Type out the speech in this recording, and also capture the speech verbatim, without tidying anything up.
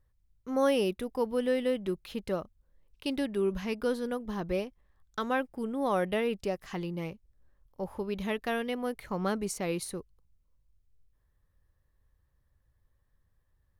মই এইটো ক'বলৈ লৈ দুঃখিত কিন্তু দুৰ্ভাগ্যজনকভাৱে আমাৰ কোনো অৰ্ডাৰ এতিয়া খালী নাই। অসুবিধাৰ কাৰণে মই ক্ষমা বিচাৰিছোঁ।